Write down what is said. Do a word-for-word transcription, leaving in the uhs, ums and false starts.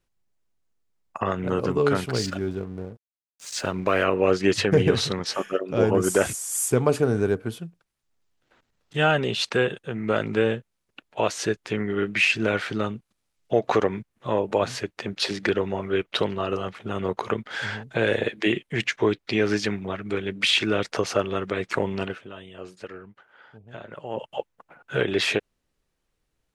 Yani o da Anladım kanka. hoşuma Sen, gidiyor hocam ya. sen bayağı vazgeçemiyorsun sanırım bu Aynen. hobiden. Sen başka neler yapıyorsun? Yani işte ben de bahsettiğim gibi bir şeyler filan okurum. O Hı bahsettiğim çizgi roman, webtoonlardan filan okurum. hı. Ee, bir üç boyutlu yazıcım var. Böyle bir şeyler tasarlar, belki onları filan yazdırırım. Hı hı. Yani o, o öyle şey